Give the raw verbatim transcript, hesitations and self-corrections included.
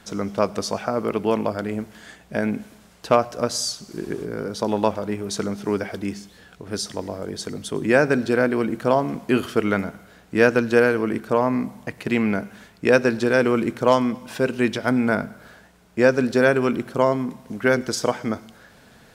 taught the Sahaba Ridwanullah alayhim and taught us uh, sallallahu alayhi wasallam through the hadith of his sallallahu alayhi wasallam. So, Ya dhal jalali wal ikram ighfir lana. Ya dhal jalali wal ikram akrimna. Ya dhal jalali wal ikram farrij anna. Ya dhal jalali wal ikram grant us rahmah.